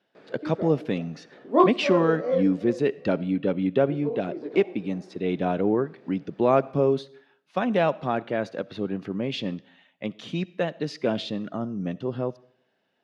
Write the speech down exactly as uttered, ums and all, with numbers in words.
A couple of things. Make sure you visit w w w dot it begins today dot org, read the blog post, find out podcast episode information, and keep that discussion on mental health